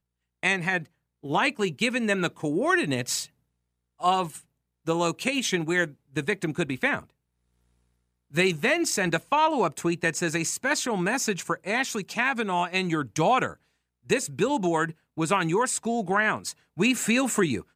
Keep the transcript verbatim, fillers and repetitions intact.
and had likely given them the coordinates of the location where the victim could be found. They then send a follow-up tweet that says, a special message for Ashley Kavanaugh and your daughter. This billboard was on your school grounds. We feel for you.